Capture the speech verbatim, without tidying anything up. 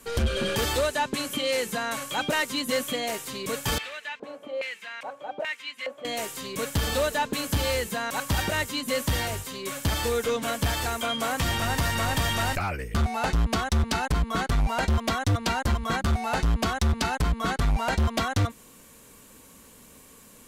Foi toda princesa lá pra dezessete. Foi toda princesa lá pra dezessete. Foi toda princesa lá pra dezessete. Acordou, manda cama, mano, mano, mano, mano. Dale. Mano, mano, mano, mano, mano, mano, mano, mano, mano, mano, mano, mano, mano, mano.